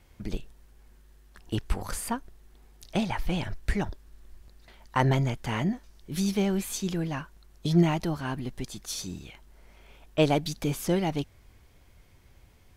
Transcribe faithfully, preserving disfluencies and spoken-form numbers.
blé. Et pour ça, elle avait un plan. À Manhattan vivait aussi Lola, une adorable petite fille. Elle habitait seule avec